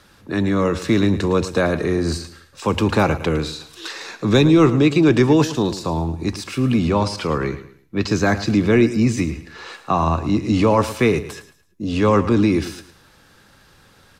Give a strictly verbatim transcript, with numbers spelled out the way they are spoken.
and your feeling towards that is for two characters. When you're making a devotional song, it's truly your story, which is actually very easy. Uh, your faith, your belief.